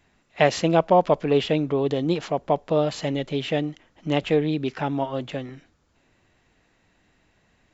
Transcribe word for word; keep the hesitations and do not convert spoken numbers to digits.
As Singapore population grows, the need for proper sanitation naturally becomes more urgent